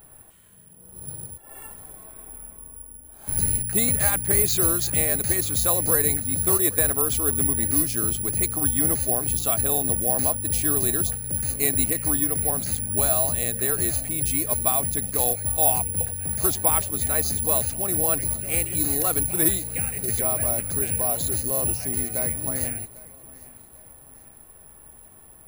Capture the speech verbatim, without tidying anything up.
Pete at Pacers, and the Pacers celebrating the thirtieth anniversary of the movie Hoosiers with Hickory uniforms. You saw Hill in the warm-up, the cheerleaders in the Hickory uniforms as well, and there is P G about to go off. Chris Bosh was nice as well, twenty-one and eleven for the Heat. Good job by Chris Bosh. Just love to see he's back playing.